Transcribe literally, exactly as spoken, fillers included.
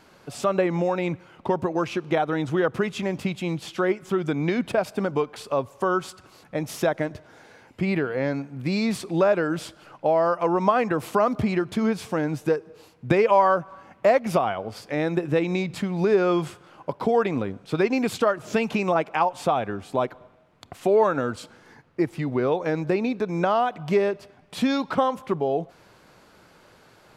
Sunday morning corporate worship gatherings. We are preaching and teaching straight through the New Testament books of First and Second Peter. And these letters are a reminder from Peter to his friends that they are exiles and that they need to live accordingly. So they need to start thinking like outsiders, like foreigners, if you will, and they need to not get too comfortable